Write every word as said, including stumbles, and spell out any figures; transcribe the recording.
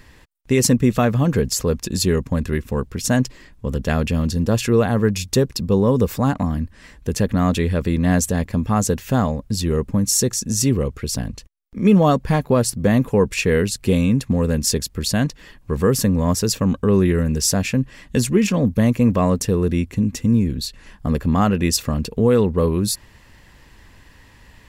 The S and P five hundred slipped zero point three four percent, while the Dow Jones Industrial Average dipped below the flat line. The technology-heavy NASDAQ Composite fell zero point six zero percent. Meanwhile, PacWest Bancorp shares gained more than six percent, reversing losses from earlier in the session as regional banking volatility continues. On the commodities front, oil rose